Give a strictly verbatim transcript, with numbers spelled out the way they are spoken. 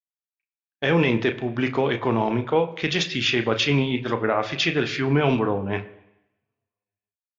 È un ente pubblico economico che gestisce i bacini idrografici del fiume Ombrone.